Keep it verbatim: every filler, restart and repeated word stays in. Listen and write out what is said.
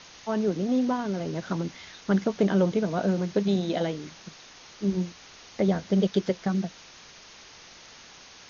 ตอนอยู่นิ่งๆบ้างอะไรอย่างเงี้ยค่ะมันมันก็เป็นอารมณ์ที่แบบว่าเออมันก็ดีอะไรอย่างเงี้ยค่ะอืมแต่อยากเป็นเด็กกิจกรรมแบบ